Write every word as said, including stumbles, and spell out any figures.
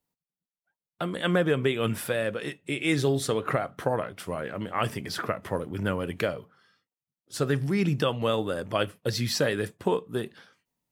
I mean, and maybe I'm being unfair, but it, it is also a crap product, right? I mean, I think it's a crap product with nowhere to go. So they've really done well there by, as you say, they've put the